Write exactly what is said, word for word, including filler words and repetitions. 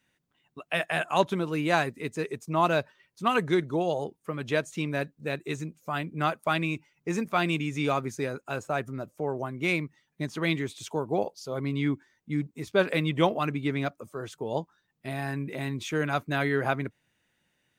ultimately, yeah, it's a, it's not a, it's not a good goal from a Jets team that, that isn't find, not finding, isn't finding it easy, obviously, aside from that four one game against the Rangers to score goals. So, I mean, you, you, especially, and you don't want to be giving up the first goal. And, and sure enough, now you're having to